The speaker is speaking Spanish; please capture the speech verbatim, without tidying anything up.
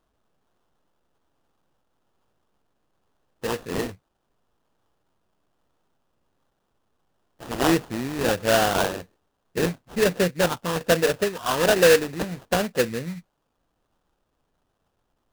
Sí, sí. Sí, sí, o sea, es, sí, es que, claro, estamos buscando- es que ahora lo de los instantes, ¿no?